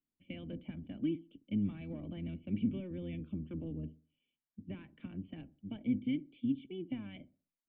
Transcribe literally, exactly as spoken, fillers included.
failed attempt, at least in my world. I know some people are really uncomfortable with that concept, but it did teach me that